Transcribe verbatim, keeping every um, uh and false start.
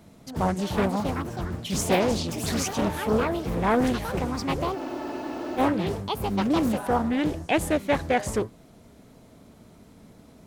Sport différent. Tu sais, j'ai tout ce qu'il faut, là où il faut. Comment je m'appelle? Mini Formule S F R Perso.